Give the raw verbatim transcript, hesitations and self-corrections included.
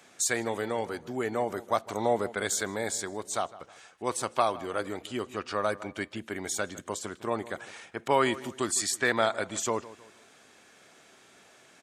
sei nove nove due nove quattro nove per sms, whatsapp, whatsapp audio, radio anch'io, chiocciola rai punto it per i messaggi di posta elettronica e poi tutto il sistema di social.